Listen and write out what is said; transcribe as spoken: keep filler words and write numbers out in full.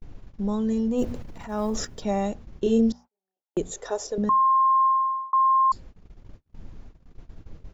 Monolith Healthcare aims to meet its customers'